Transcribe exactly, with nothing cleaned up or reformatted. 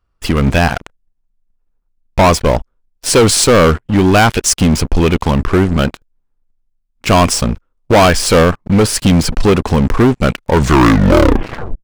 to and that. Boswell. So, sir, you laugh at schemes of political improvement. Johnson. Why, sir, most schemes of political improvement are very low.